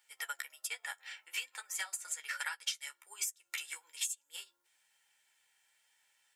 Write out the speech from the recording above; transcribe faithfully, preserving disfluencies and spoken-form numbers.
этого комитета Винтон взялся за лихорадочные поиски приемных семей